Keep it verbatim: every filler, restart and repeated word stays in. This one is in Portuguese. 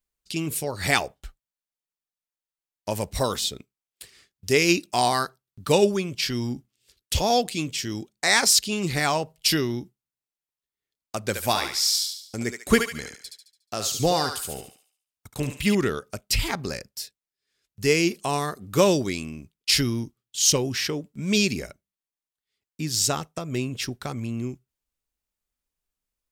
asking for help of a person. They are going to, talking to, asking help to a device, an equipment, a smartphone, a computer, a tablet. They are going to social media. Exatamente o caminho